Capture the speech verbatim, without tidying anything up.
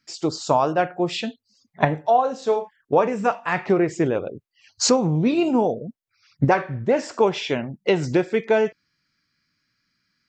to solve that question, and also what is the accuracy level. So we know that this question is difficult